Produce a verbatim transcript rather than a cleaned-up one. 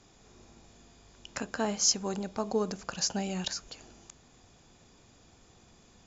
какая сегодня погода в красноярске